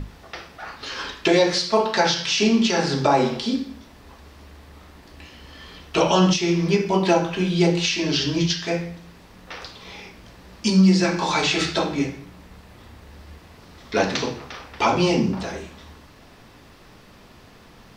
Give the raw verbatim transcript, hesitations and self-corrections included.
to jak spotkasz księcia z bajki, to on cię nie potraktuje jak księżniczkę i nie zakocha się w tobie. Dlatego pamiętaj,